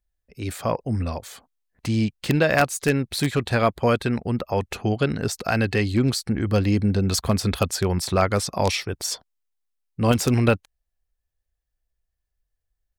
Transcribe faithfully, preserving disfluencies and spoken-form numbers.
Eva Umlauf. Die Kinderärztin, Psychotherapeutin und Autorin ist eine der jüngsten Überlebenden des Konzentrationslagers Auschwitz. neunzehnhundert